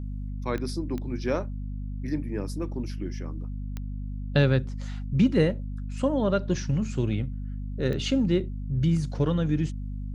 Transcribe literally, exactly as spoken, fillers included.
faydasının dokunacağı bilim dünyasında konuşuluyor şu anda. Evet. Bir de son olarak da şunu sorayım. Ee, şimdi biz koronavirüs